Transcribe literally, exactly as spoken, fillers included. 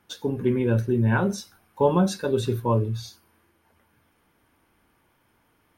comprimides lineals, comes caducifolis.